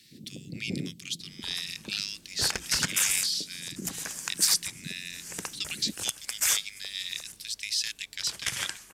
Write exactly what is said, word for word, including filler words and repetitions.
το μήνυμα προς τον ε, λαό της ε, Χιλής ε, έτσι στην, ε, στο πραξικόπημα που έγινε στις έντεκα Σεπτεμβρίου.